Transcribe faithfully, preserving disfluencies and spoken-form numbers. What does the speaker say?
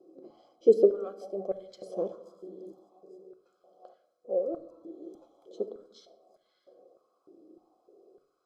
și să vă luați timpul necesar. Bun. Și atunci